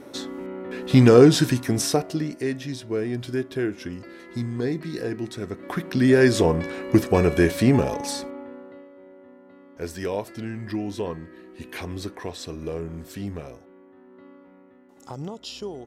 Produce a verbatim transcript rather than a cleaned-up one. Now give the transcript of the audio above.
He knows if he can subtly edge his way into their territory, he may be able to have a quick liaison with one of their females. As the afternoon draws on, he comes across a lone female. I'm not sure